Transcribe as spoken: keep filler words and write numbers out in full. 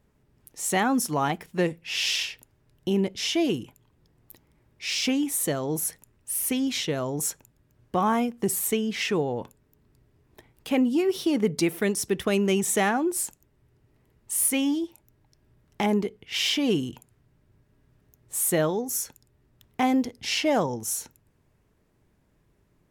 Sounds like the sh in she. She sells seashells by the seashore. Can you hear the difference between these sounds? See and she. Sells and shells.